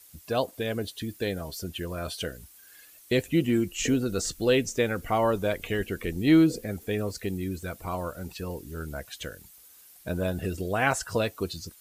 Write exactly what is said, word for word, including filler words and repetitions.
dealt damage to Thanos since your last turn. If you do, choose a displayed standard power that character can use, and Thanos can use that power until your next turn. And then his last click, which is